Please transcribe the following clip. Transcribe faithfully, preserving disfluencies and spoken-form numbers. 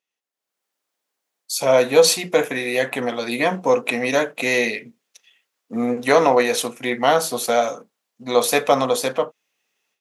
O sea, yo sí preferiría que me lo digan porque mira que mm, yo no voy a sufrir más, o sea, lo sepa o no lo sepa.